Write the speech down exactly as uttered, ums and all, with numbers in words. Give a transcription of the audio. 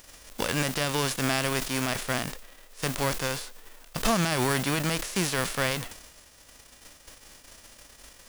"What in the devil is the matter with you, my friend?" said Porthos. "Upon my word, you would make Caesar afraid."